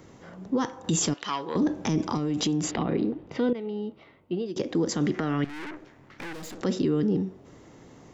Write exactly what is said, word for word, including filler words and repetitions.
What is your power and origin story? So let me, you need to get two words from people around you and your superhero name.